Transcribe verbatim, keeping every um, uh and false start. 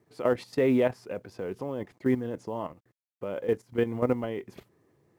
It's our Say Yes episode. It's only like three minutes long, but it's been one of my